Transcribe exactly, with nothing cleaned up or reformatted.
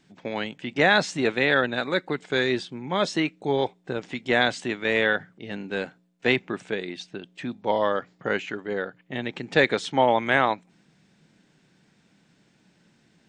point. Fugacity of air in that liquid phase must equal the fugacity of air in the vapor phase, the two bar pressure of air. And it can take a small amount